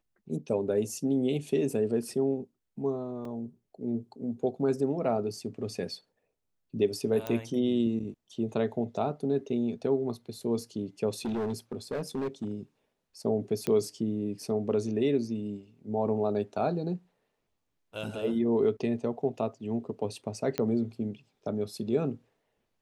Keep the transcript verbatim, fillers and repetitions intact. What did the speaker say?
Então, daí se ninguém fez, aí vai ser um, uma, um, um pouco mais demorado, assim, o processo. E daí você vai ter Ah, entendi. que, que entrar em contato, né? Tem, tem algumas pessoas que, que auxiliam nesse processo, né? Que são pessoas que são brasileiros e moram lá na Itália, né? E Aham. daí eu, eu tenho até o contato de um que eu posso te passar, que é o mesmo que está me auxiliando.